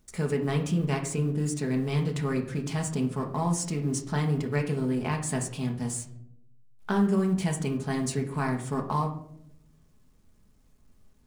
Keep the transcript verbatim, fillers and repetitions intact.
COVID nineteen vaccine booster and mandatory pre-testing for all students planning to regularly access campus. Ongoing testing plans required for all